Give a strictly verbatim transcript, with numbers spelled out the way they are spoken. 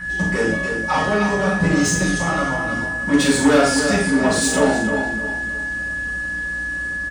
which is where Stephen was stoned.